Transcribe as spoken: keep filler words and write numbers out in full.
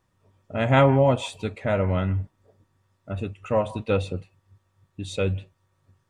I have watched the caravan as it crossed the desert, he said.